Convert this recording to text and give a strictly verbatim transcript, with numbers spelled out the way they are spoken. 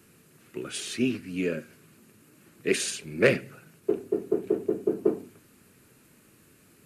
Placídia és meva.